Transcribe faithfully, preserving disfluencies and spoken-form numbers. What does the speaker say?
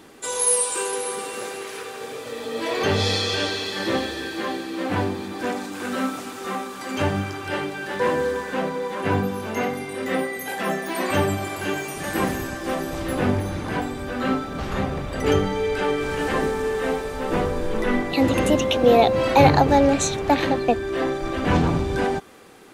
كانت كتير كبيرة، أنا أول ما شفتها خفت.